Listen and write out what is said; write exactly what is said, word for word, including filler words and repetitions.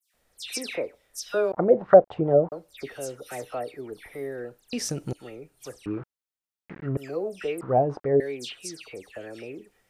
cheesecake. So I made the Frappuccino because I thought it would pair decently with the no-bake raspberry cheesecake that I made.